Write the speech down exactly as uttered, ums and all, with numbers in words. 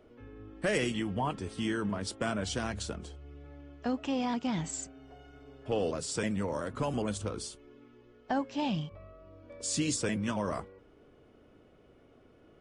Hey, you want to hear my Spanish accent? Okay, I guess. Hola señora, ¿cómo estás? Okay. Sí, señora.